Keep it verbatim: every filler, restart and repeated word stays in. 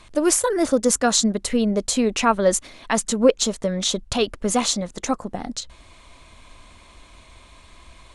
There was some little discussion between the two travellers as to which of them should take possession of the truckle bed.